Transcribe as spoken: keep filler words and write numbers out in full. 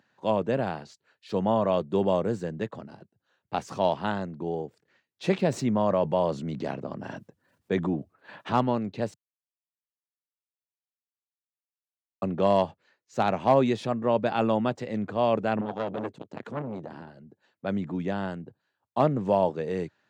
قادر است شما را دوباره زنده کند. پس خواهند گفت چه کسی ما را باز می‌گرداند؟ بگو همان کسی. آنگاه سرهایشان را به علامت انکار در مقابل تو تکان می‌دهند و می‌گویند آن واقعه